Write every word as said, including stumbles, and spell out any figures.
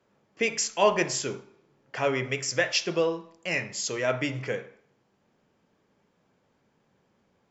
Pig's Organ Soup Curry Mixed Vegetable and Soya Beancurd